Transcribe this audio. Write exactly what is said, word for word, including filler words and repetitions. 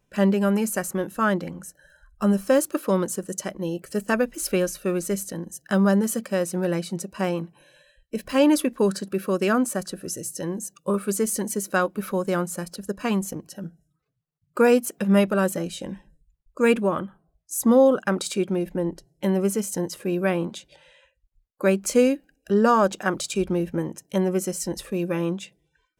pending on the assessment findings. On the first performance of the technique, the therapist feels for resistance and when this occurs in relation to pain. If pain is reported before the onset of resistance, or if resistance is felt before the onset of the pain symptom. Grades of mobilisation. Grade one. Small amplitude movement in the resistance-free range. Grade two. Large amplitude movement in the resistance-free range.